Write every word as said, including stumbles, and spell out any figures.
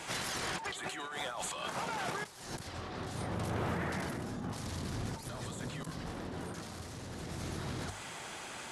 Securing Alpha. Alpha secure.